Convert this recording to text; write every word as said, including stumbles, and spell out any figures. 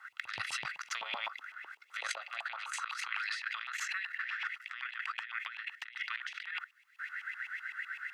Тех, кто внезапно окажется в сложной ситуации, мы будем выделять три точки.